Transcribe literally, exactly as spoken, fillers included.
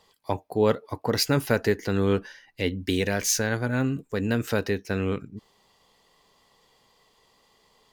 akkor, akkor ezt nem feltétlenül egy bérelt szerveren, vagy nem feltétlenül